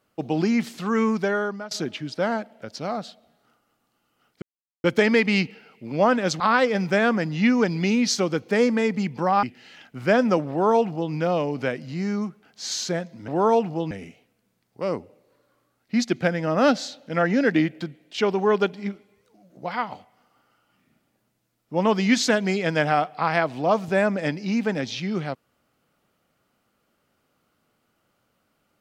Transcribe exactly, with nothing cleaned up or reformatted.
will believe through their message. Who's that? That's us. That they may be one as I and them and you and me, so that they may be brought. Then the world will know that you sent me. The world will know. Whoa. He's depending on us in our unity to show the world that, you, wow. Well, know that you sent me and that I have loved them, and even as you have